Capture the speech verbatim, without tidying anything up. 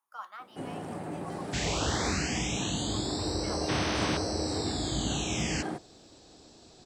ก่อนหน้านี้ไม่